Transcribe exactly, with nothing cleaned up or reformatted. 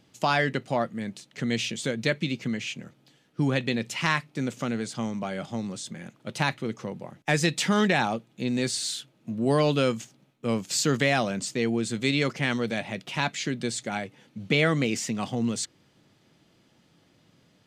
fire department commissioner, so deputy commissioner, who had been attacked in the front of his home by a homeless man, attacked with a crowbar. As it turned out, in this world of of surveillance, there was a video camera that had captured this guy bear macing a homeless